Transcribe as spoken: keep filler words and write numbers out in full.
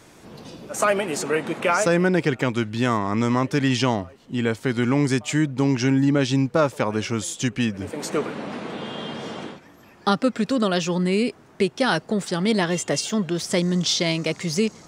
Simon est quelqu'un de bien, un homme intelligent. Il a fait de longues études, donc je ne l'imagine pas faire des choses stupides. Un peu plus tôt dans la journée, Pékin a confirmé l'arrestation de Simon Cheng, accusé